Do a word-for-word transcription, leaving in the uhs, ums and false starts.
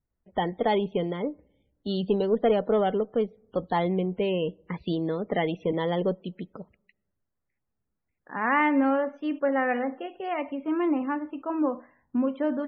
tan tradicional. Y si me gustaría probarlo, pues totalmente así, ¿no? Tradicional, algo típico. Ah, no, sí, pues la verdad es que, que aquí se maneja así como muchos